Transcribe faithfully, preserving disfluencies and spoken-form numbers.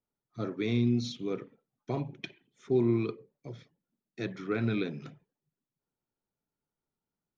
Her veins were pumped full of adrenaline.